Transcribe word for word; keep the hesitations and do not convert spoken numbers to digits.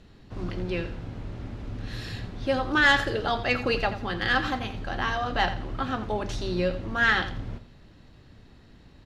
มันเยอะเยอะมากคือเราไปคุยกับหัวหน้าแผนกก็ได้ว่าแบบเราทำโอทีเยอะมาก